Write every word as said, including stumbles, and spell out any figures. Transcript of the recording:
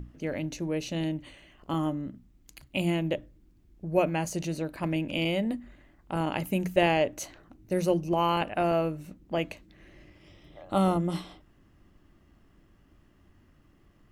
your intuition, um, and what messages are coming in. Uh, I think that there's a lot of like, um,